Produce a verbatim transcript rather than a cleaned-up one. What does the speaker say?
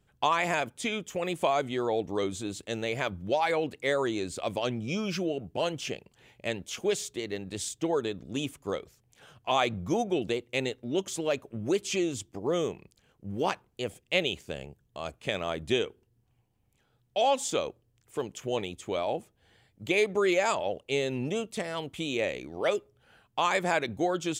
I have two twenty-five-year-old roses, and they have wild areas of unusual bunching and twisted and distorted leaf growth. I Googled it, and it looks like witch's broom. What, if anything, uh, can I do? Also, from twenty twelve, Gabrielle in Newtown, P A wrote, I've had a gorgeous